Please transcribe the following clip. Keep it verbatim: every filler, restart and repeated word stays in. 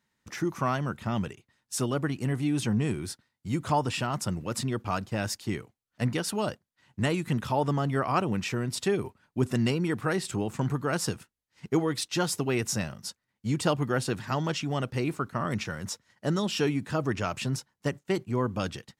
True crime or comedy, celebrity interviews or news, you call the shots on what's in your podcast queue. And guess what? Now you can call them on your auto insurance too, with the Name Your Price tool from Progressive. It works just the way it sounds. You tell Progressive how much you want to pay for car insurance, and they'll show you coverage options that fit your budget.